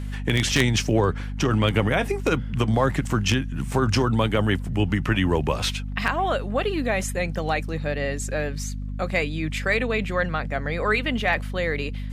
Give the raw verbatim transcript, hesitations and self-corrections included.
in exchange for Jordan Montgomery. I think the, the market for for Jordan Montgomery will be pretty robust. How? What do you guys think the likelihood is of, okay, you trade away Jordan Montgomery or even Jack Flaherty,